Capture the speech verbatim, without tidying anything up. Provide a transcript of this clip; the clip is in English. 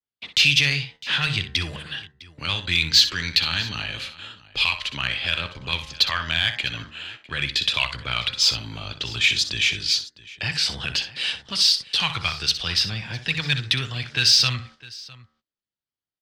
T J, how you doing? Well, being springtime, I have popped my head up above the tarmac and I'm ready to talk about some uh, delicious dishes. Excellent. Let's talk about this place, and I, I think I'm going to do it like this. Um, this um.